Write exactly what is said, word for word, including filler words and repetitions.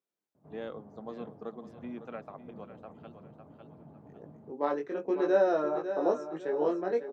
اللي هي ذا ماذر اوف دراجونز دي طلعت عمته ولا مش عارف خالته ولا مش عارف خالته. وبعد كده كل ده خلاص مش هيبقى هو الملك.